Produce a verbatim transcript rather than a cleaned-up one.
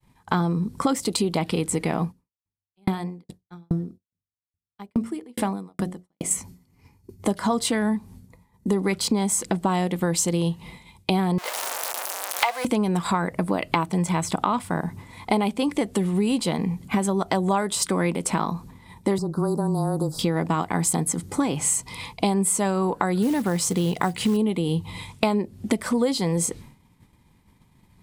um, close to two decades ago. And um, I completely fell in love with the place. The culture, the richness of biodiversity, and everything in the heart of what Athens has to offer. And I think that the region has a, a large story to tell. There's a greater narrative here about our sense of place. And so our university, our community, and the collisions